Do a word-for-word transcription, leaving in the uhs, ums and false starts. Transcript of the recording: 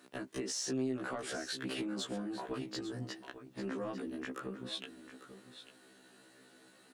At this, Simeon Carfax became as one quite demented, and Robin interposed.